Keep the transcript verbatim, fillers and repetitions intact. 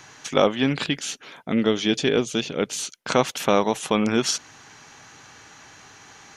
Jugoslawienkriegs engagierte er sich als Kraftfahrer von Hilfsorganisationen.